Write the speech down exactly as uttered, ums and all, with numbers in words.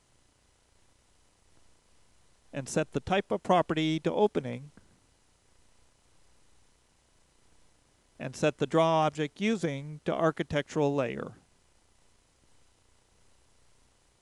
and set the type of property to opening, and set the draw object using to architectural layer.